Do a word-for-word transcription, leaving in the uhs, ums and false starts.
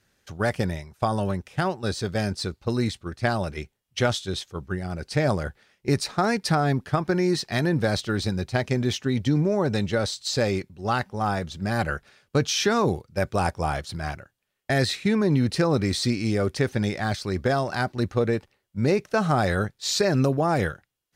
Reckoning following countless events of police brutality, justice for Breonna Taylor, it's high time companies and investors in the tech industry do more than just say Black Lives Matter, but show that Black Lives Matter. As Human Utility C E O Tiffany Ashley Bell aptly put it, make the hire, send the wire.